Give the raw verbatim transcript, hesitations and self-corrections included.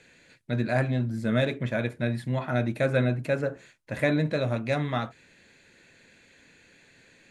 نادي الاهلي، نادي الزمالك، مش عارف نادي سموحه، نادي كذا، نادي كذا. تخيل انت لو هتجمع